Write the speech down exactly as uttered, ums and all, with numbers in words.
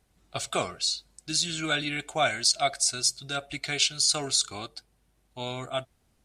Of course, this usually requires access to the application's source code or other